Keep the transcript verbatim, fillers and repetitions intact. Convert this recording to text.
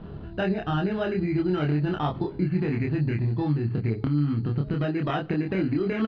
ताकि आने वाली वीडियो की नोटिफिकेशन आपको इसी तरीके से देखने को मिल सके। तो सबसे पहले बात कर लेते हैं ड्यू डेट